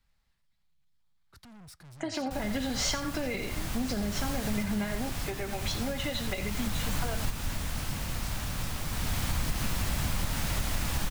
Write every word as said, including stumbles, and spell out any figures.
但是我感觉就是相对，你只能相对公平，很难绝对公平，因为确实每个地区它的